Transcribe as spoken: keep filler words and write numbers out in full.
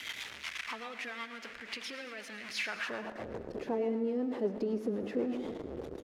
Although drawn with a particular resonance structure, the trianion has D symmetry.